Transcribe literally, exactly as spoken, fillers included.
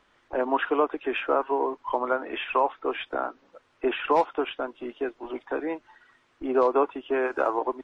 مشکلات کشور رو کاملا اشراف داشتن اشراف داشتن که یکی از بزرگترین ایراداتی که در واقع